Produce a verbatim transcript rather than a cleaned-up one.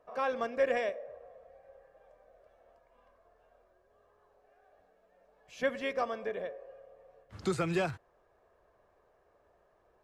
काल मंदिर है, शिव जी का मंदिर है। तू समझा?